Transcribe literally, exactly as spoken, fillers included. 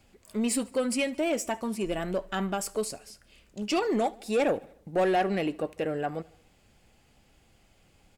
Mi subconsciente está considerando ambas cosas. Yo no quiero volar un helicóptero en la montaña.